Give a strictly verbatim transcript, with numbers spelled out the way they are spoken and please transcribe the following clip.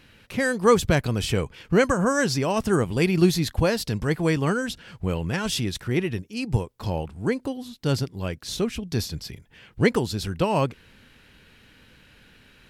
Karen Gross back on the show. Remember her as the author of Lady Lucy's Quest and Breakaway Learners? Well, now she has created an ebook called Wrinkles Doesn't Like Social Distancing. Wrinkles is her dog.